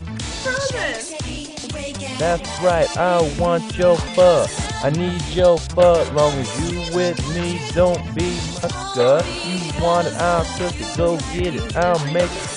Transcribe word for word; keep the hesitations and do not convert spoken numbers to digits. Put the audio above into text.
That's right, I want your fur. I need your fur, long as you with me. Don't be my scut. You want it, I'll cook it, go get it, I'll make it.